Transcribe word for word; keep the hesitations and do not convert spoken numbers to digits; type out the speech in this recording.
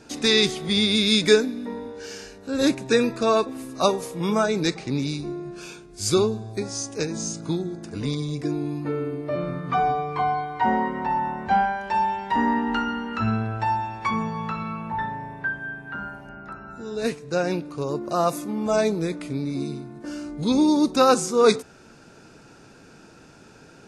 Dich wiegen, leg den Kopf auf meine Knie, so ist es gut liegen. Leg dein Kopf auf meine Knie, guter Seut.